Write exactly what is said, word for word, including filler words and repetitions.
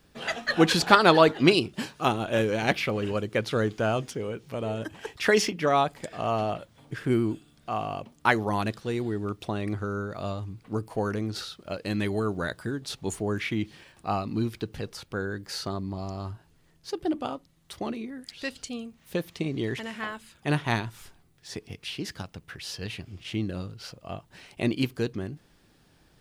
which is kind of like me, uh, actually, when it gets right down to it. But uh, Tracy Drock, uh, who, uh, ironically, we were playing her um, recordings, uh, and they were records, before she uh, moved to Pittsburgh some, uh, it's been about twenty years? Fifteen. Fifteen years. And a half. And a half. See, she's got the precision. She knows. Uh, and Eve Goodman.